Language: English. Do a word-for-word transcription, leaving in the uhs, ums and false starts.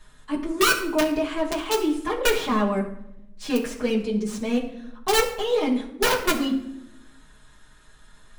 "I believe I'm going to have a heavy thunder shower," she exclaimed in dismay. "Oh, Anne, what have we